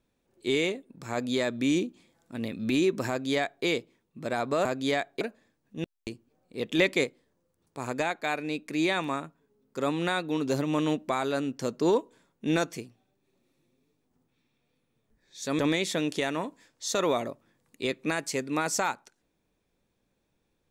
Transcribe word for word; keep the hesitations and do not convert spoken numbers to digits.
ए भाग्या B अने B भाग्या ए बराबर भाग्या ए नहीं। एटले के भागाकारनी क्रिया में क्रमना गुणधर्मनुं पालन थतुं नथी। समय संख्यानो सरवाळो एक ना छेदमां सात